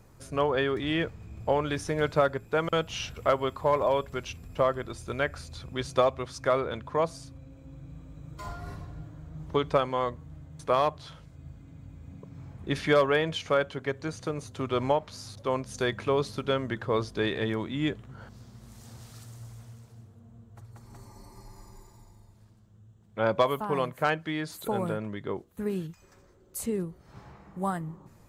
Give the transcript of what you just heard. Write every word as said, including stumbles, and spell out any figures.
No A O E, only single target damage. I will call out which target is the next. We start with Skull and Cross. Full timer start. If you are ranged, try to get distance to the mobs. Don't stay close to them because they A O E. Uh, bubble Five, pull on Kind Beast, four, and then we go. Three, two, one.